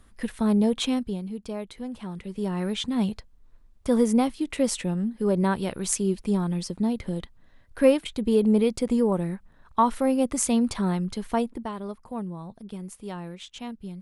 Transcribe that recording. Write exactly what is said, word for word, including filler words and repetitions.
could find no champion who dared to encounter the Irish knight, till his nephew Tristram, who had not yet received the honours of knighthood, craved to be admitted to the order, offering at the same time to fight the Battle of Cornwall against the Irish champion.